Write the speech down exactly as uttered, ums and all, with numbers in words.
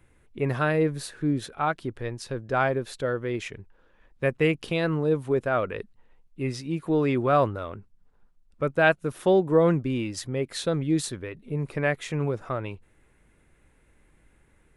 in hives whose occupants have died of starvation. That they can live without it is equally well known, but that the full-grown bees make some use of it in connection with honey.